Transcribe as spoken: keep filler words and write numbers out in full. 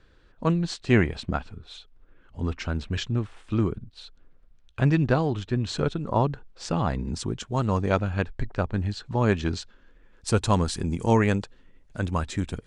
on mysterious matters, on the transmission of fluids, and indulged in certain odd signs which one or the other had picked up in his voyages, Sir Thomas in the Orient, and my tutor